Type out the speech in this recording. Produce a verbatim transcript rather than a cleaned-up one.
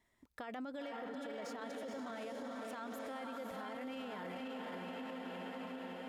കടമകളെക്കുറിച്ചുള്ള ശാശ്വതമായ സാംസ്കാരിക ധാരണയെയാണ്